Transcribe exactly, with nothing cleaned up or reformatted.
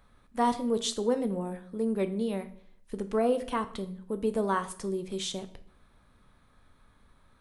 That in which the women were lingered near, for the brave captain would be the last to leave his ship.